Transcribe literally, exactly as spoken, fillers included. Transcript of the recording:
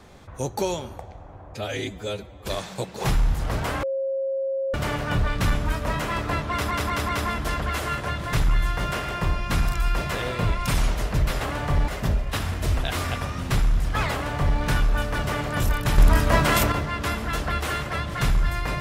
हुकुम tiger का हुकुम।